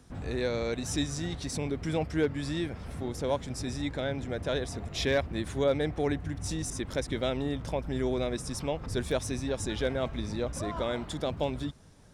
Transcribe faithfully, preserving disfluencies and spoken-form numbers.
Et euh, les saisies qui sont de plus en plus abusives. Il faut savoir qu'une saisie, quand même, du matériel, ça coûte cher. Des fois, même pour les plus petits, c'est presque vingt mille, trente mille euros d'investissement. Se le faire saisir, c'est jamais un plaisir. C'est quand même tout un pan de vie.